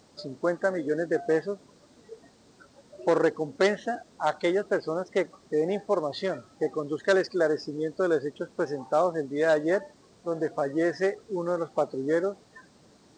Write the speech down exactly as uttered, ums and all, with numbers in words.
cincuenta millones de pesos por recompensa a aquellas personas que den información que conduzca al esclarecimiento de los hechos presentados el día de ayer, donde fallece uno de los patrulleros